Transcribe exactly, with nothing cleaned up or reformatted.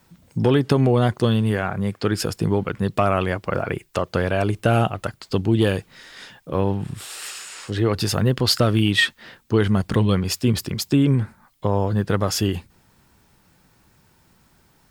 Boli tomu naklonení a niektorí sa s tým vôbec nepárali a povedali, toto je realita a tak toto bude. V živote sa nepostavíš, budeš mať problémy s tým, s tým, s tým. O, netreba si